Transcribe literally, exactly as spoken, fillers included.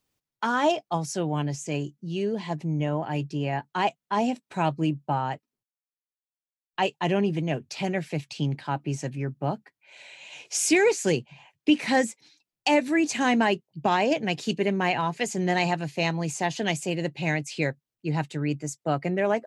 I also wanna say you have no idea. I I have probably bought I I don't even know, ten or fifteen copies of your book. Seriously, because every time I buy it and I keep it in my office and then I have a family session, I say to the parents, "Here, you have to read this book." And they're like,